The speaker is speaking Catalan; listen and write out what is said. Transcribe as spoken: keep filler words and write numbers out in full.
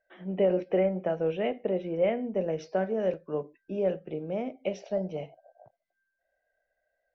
del trenta-dosè president de la història del club i el primer estranger.